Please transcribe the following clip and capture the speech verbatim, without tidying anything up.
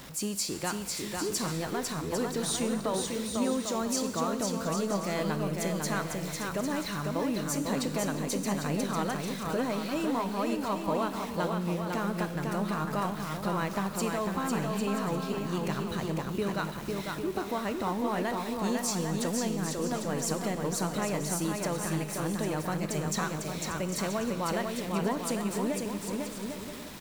支持㗎。咁尋日咧，譚寶亦都宣布要再次改動佢呢個嘅能源政策。咁喺譚寶原先提出嘅能源政策底下咧，佢係希望可以確保啊能源價格能夠下降，同埋達至到巴黎氣候協議減排嘅目標㗎。咁不過喺黨內咧，以前總理艾保德為首嘅保守派人士就大力反對有關嘅政策，並且威脅話咧，如果政府一